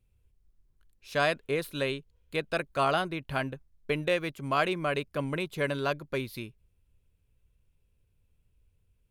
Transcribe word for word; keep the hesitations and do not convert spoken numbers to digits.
ਸ਼ਾਇਦ ਇਸ ਲਈ ਕਿ ਤਰਕਾਲਾਂ ਦੀ ਠੰਢ ਪਿੰਡੇ ਵਿਚ ਮਾੜੀ ਮਾੜੀ ਕੰਬਣੀ ਛੇੜਨ ਲੱਗ ਪਈ ਸੀ.